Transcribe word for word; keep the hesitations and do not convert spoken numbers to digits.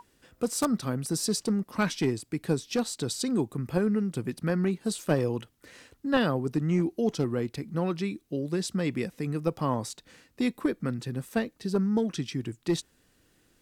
But sometimes the system crashes because just a single component of its memory has failed. Now, with the new auto-RAID technology, all this may be a thing of the past. The equipment, in effect, is a multitude of disks